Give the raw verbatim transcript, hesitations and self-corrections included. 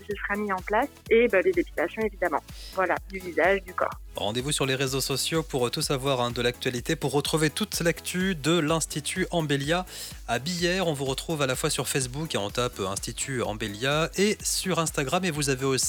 ce sera mis en place et bah, des dépistations évidemment. Voilà, du visage, du corps. Rendez-vous sur les réseaux sociaux pour tout savoir hein, de l'actualité, pour retrouver toute l'actu de l'Institut Ambélia à Billère. On vous retrouve à la fois sur Facebook et on tape Institut Ambélia et sur Instagram, et vous avez aussi